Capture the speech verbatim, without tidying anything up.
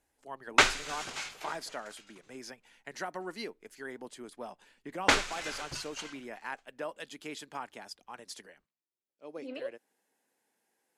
form you're listening on, five stars would be amazing. And drop a review if you're able to as well. You can also find us on social media at Adult Education Podcast on Instagram. Oh, wait, there it is.